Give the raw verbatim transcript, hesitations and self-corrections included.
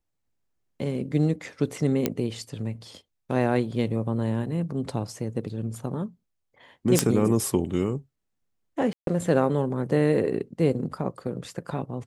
e, günlük rutinimi değiştirmek bayağı iyi geliyor bana yani. Bunu tavsiye edebilirim sana. Ne Mesela bileyim. nasıl oluyor? Ya işte mesela normalde diyelim kalkıyorum işte kahvaltı